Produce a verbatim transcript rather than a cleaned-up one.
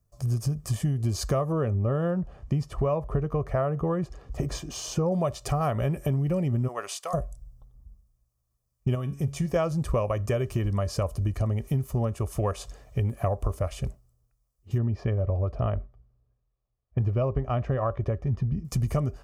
To, to discover and learn these twelve critical categories takes so much time, and, and we don't even know where to start. You know, in, in two thousand twelve, I dedicated myself to becoming an influential force in our profession. You hear me say that all the time. And developing EntreArchitect into be, to become